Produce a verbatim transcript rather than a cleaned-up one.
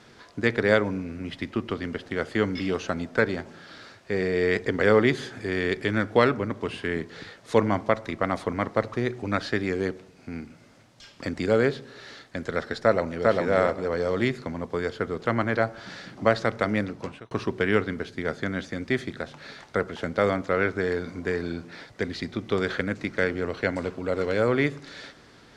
de crear un instituto de investigación biosanitaria eh, en Valladolid, eh, en el cual bueno, pues, eh, forman parte y van a formar parte una serie de mm, entidades, entre las que está la Universidad de Valladolid, como no podía ser de otra manera. Va a estar también el Consejo Superior de Investigaciones Científicas, representado a través de, del, del Instituto de Genética y Biología Molecular de Valladolid.